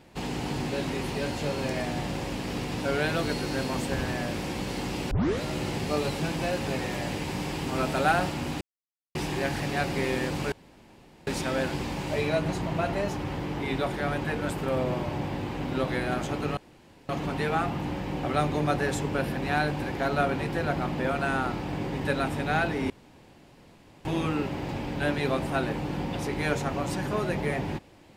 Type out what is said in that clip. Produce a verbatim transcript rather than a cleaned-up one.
del dieciocho de febrero, que tendremos en el Golden Center de Moratalá. Sería genial que podéis saber, hay grandes combates y lógicamente nuestro, lo que a nosotros nos conlleva, habrá un combate súper genial entre Carla Benítez, la campeona internacional, y Noemi González. Así que os aconsejo de que